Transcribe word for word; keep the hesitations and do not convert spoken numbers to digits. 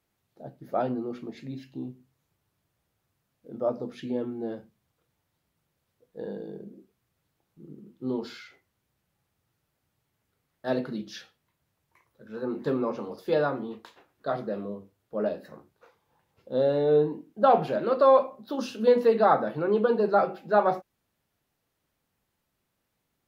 Taki fajny nóż myśliwski. Bardzo przyjemny nóż Elkridge. Także tym, tym nożem otwieram i każdemu polecam. Dobrze, no to cóż więcej gadać. No nie będę dla, dla Was